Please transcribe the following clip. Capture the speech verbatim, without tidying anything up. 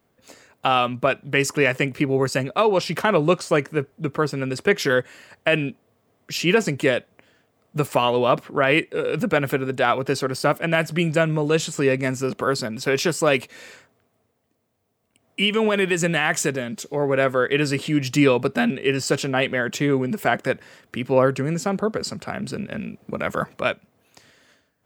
Um, but basically, I think people were saying, oh, well, she kind of looks like the, the person in this picture. And she doesn't get the follow-up, right? Uh, the benefit of the doubt with this sort of stuff. And that's being done maliciously against this person. So it's just like, even when it is an accident or whatever, it is a huge deal. But then it is such a nightmare, too, in the fact that people are doing this on purpose sometimes and, and whatever. But